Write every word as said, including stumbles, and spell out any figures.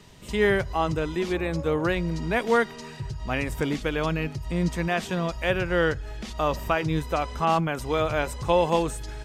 here on the Leave It in the Ring network. My name is Felipe Leon, international editor of fight news dot com, as well as co-host